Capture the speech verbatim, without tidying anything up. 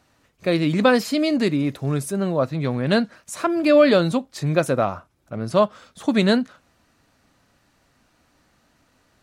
그러니까 이제 일반 시민들이 돈을 쓰는 것 같은 경우에는 삼 개월 연속 증가세다. 라면서 소비는